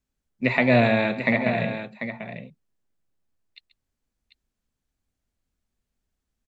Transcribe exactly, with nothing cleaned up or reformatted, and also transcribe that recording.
دي حاجة دي حاجة حقيقية. دي حاجة حقيقية.